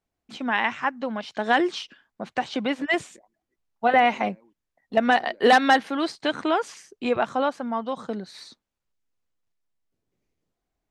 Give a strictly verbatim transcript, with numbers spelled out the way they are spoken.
مش معايا حد وما اشتغلش وما افتحش بيزنس ولا اي حاجه. لما لما الفلوس تخلص يبقى خلاص الموضوع خلص.